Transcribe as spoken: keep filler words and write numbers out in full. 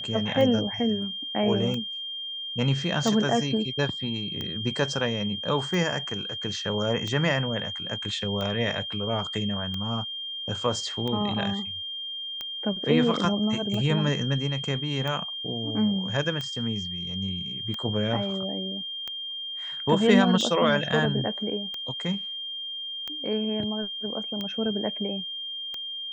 طب يعني أيضا حلو حلو، أيوه. بولينج. يعني في طب أنشطة زي والأكل؟ كذا في بكثرة يعني، أو فيها أكل أكل شوارع، جميع أنواع الأكل، أكل شوارع، أكل راقي نوعا ما، فاست فود اه إلى اه. آخره. طب فهي ايه فقط، النهر هي مثلا؟ م- مدينة كبيرة، امم. وهذا ما تتميز به يعني بكبرها فقط. ايوه ايوه. طب هي وفيها المغرب اصلا مشروع مشهورة الآن. بالاكل ايه؟ أوكي. ايه هي المغرب اصلا مشهورة بالاكل ايه؟